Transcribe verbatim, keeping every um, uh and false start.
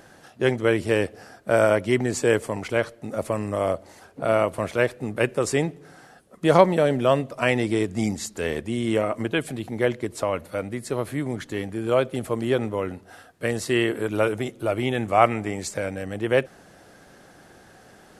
irgendwelche äh, Ergebnisse vom schlechten, äh, von, äh, von schlechtem Wetter sind. Wir haben ja im Land einige Dienste, die ja mit öffentlichem Geld gezahlt werden, die zur Verfügung stehen, die die Leute informieren wollen, wenn sie Lawinenwarndienste hernehmen. Die